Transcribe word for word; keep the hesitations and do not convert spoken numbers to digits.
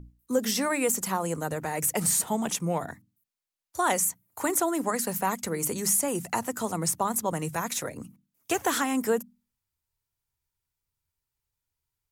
luxurious Italian leather bags, and so much more. Plus, Quince only works with factories that use safe, ethical, and responsible manufacturing. Get the high-end goods